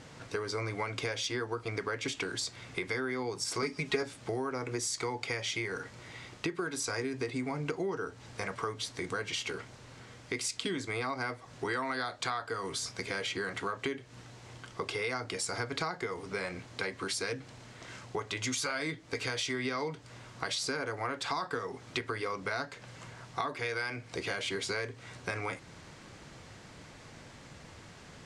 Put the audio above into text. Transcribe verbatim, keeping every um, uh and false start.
There was only one cashier working the registers, a very old, slightly deaf, bored out of his skull cashier. Dipper decided that he wanted to order, then approached the register. "Excuse me, I'll have—" "We only got tacos," the cashier interrupted. "Okay, I guess I'll have a taco, then," Dipper said. "What did you say?" the cashier yelled. "I said I want a taco," Dipper yelled back. "Okay then," the cashier said, then went